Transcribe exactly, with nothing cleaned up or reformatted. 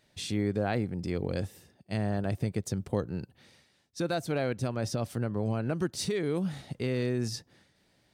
issue that I even deal with. And I think it's important. So that's what I would tell myself for number one. Number two is